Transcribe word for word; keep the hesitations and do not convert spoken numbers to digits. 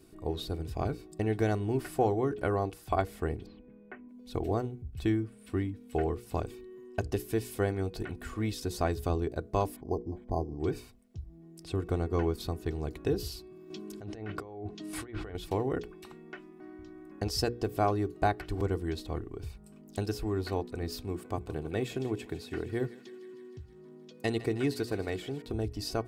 zero seven five, and you're gonna move forward around five frames. So one, two, three, four, five. At the fifth frame, you want to increase the size value above what you started with. So we're gonna go with something like this, and then go three frames forward, and set the value back to whatever you started with. And this will result in a smooth puppet animation, which you can see right here. And you can use this animation to make the sub